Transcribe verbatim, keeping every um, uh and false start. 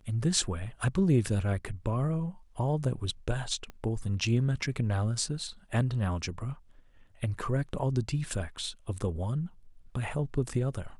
In this way, I believe that I could borrow all that was best both in geometric analysis and in algebra, and correct all the defects of the one by help of the other.